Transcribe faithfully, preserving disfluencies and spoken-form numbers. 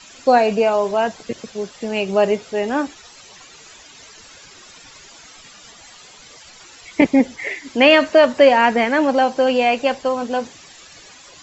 को आइडिया होगा तो पूछती हूँ एक बार इससे ना। नहीं अब तो अब तो याद है ना, मतलब अब तो ये है कि अब तो मतलब